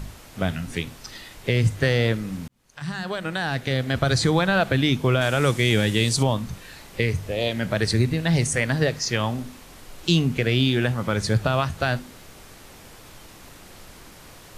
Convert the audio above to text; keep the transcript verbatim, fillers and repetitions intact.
Bueno, en fin. Este... Ajá, bueno, nada, que me pareció buena la película, era lo que iba, James Bond. Este, me pareció que tiene unas escenas de acción increíbles, me pareció estar bastante...